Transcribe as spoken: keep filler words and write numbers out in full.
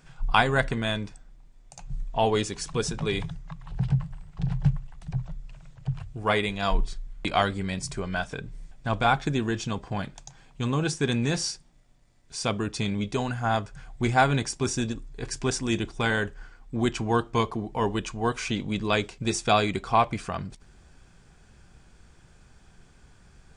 I recommend always explicitly writing out the arguments to a method. Now back to the original point. You'll notice that in this subroutine we don't have, we haven't explicit, explicitly declared which workbook or which worksheet we'd like this value to copy from.